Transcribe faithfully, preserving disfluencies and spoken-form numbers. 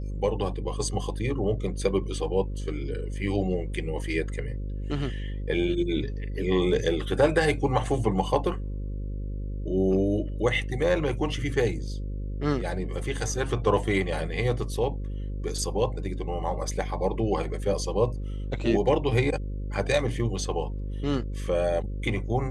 برضه هتبقى خصم خطير وممكن تسبب اصابات في ال- فيهم وممكن وفيات كمان. مهم. ال- ال- القتال ده هيكون محفوف بالمخاطر و... واحتمال ما يكونش فيه فايز، مم. يعني يبقى فيه خسائر في الطرفين، يعني هي تتصاب باصابات نتيجه ان هم معاهم اسلحه برضه وهيبقى فيها اصابات، اكيد. وبرضه هي هتعمل فيهم اصابات، مم. فممكن يكون